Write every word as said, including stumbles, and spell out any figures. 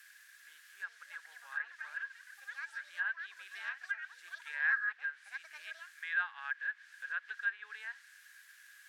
मिगी अपने मोबाइल पर सुनिया की मिले जे गैस एजेंसी ने मेरा आर्डर रद्द करी ओड़ेआ।